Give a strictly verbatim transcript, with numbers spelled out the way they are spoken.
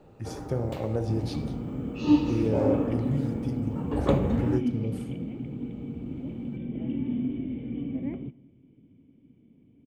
Et c'était un, un asiatique. Et, euh, et lui, il était complètement fou.